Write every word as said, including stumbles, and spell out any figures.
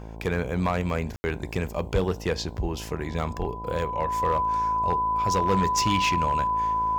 kind of, in my mind, where the kind of ability, I suppose, for example, uh, or for a, a has a limitation on it.